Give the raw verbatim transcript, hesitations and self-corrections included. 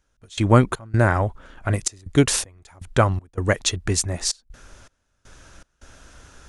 but she won't come now, and it is a good thing to have done with the wretched business.